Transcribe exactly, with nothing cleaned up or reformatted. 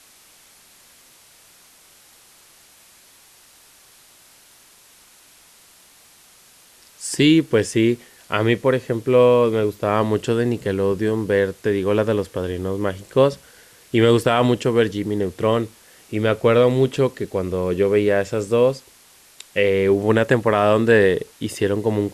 Sí, pues sí. A mí, por ejemplo, me gustaba mucho de Nickelodeon ver, te digo, la de los Padrinos Mágicos. Y me gustaba mucho ver Jimmy Neutron. Y me acuerdo mucho que cuando yo veía esas dos, eh, hubo una temporada donde hicieron como un